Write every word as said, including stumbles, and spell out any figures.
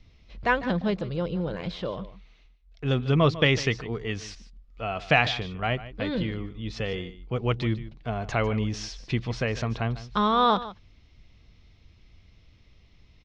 大家可能会怎么用英文来说 ？The the most basic is uh, fashion, right? Like you you say what what do uh, Taiwanese people say sometimes? 哦。